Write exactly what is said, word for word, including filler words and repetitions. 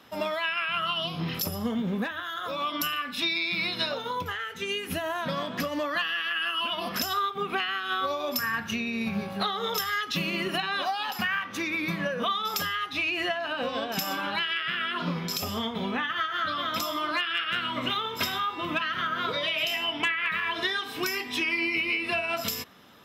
Come around, come around, oh my Jesus, oh my Jesus. Don't come around, don't come around, oh my Jesus, oh my Jesus, oh my Jesus, oh my Jesus. Don't come around, come around, don't come around, don't come around. Well, my little sweet Jesus.